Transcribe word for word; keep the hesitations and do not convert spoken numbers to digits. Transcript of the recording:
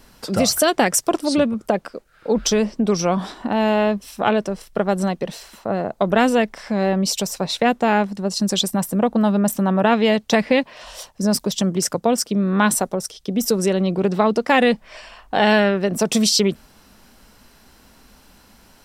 To Wiesz tak. co? Tak, sport w ogóle tak uczy dużo, e, ale to wprowadzę najpierw e, obrazek e, Mistrzostwa Świata w dwa tysiące szesnastym roku, Nowe Mesto na Morawie, Czechy, w związku z czym blisko Polski, masa polskich kibiców, z Jeleniej Góry dwa autokary, e, więc oczywiście mi